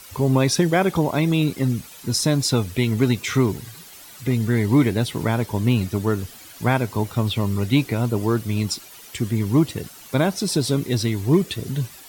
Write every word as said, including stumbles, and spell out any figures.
Well, when I say radical, I mean in the sense of being really true, being very rooted. That's what radical means. The word radical comes from radika. The word means to be rooted. Monasticism is a rooted